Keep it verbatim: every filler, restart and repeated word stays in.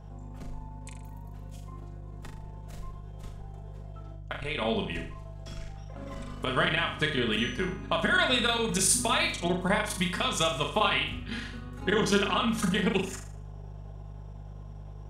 I hate all of you. But right now, particularly you two. Apparently, though, despite, or perhaps because of the fight, it was an unforgettable